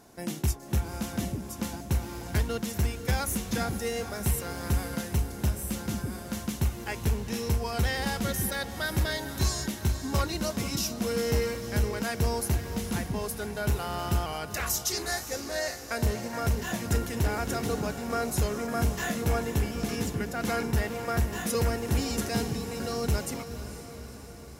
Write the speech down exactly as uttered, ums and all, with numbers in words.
I know this because Jah dey my side. I can do whatever set my mind to. Money no be issue, and when I boast, I boast in the Lord. That's Chineke me. I know you man, you thinking that I'm nobody man. Sorry man, you want me is greater than any man. So enemies can do me no nothing.